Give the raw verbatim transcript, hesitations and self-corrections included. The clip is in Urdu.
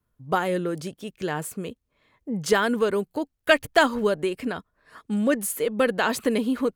بائیولوجی کی کلاس میں جانوروں کو کٹتا ہوا دیکھنا مجھ سے برداشت نہیں ہوتا۔